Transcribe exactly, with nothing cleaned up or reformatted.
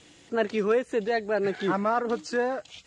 আপনার কি হয়েছে দেখবার নাকি? আমার হচ্ছে